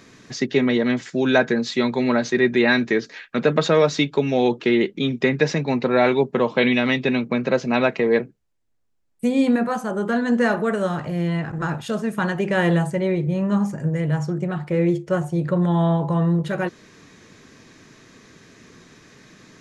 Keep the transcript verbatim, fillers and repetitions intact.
así que me llamen full la atención como las series de antes. ¿No te ha pasado así como que intentas encontrar algo, pero genuinamente no encuentras nada que ver? Sí, me pasa, totalmente de acuerdo. Eh, va, yo soy fanática de la serie Vikingos, de las últimas que he visto, así como con mucha calidad.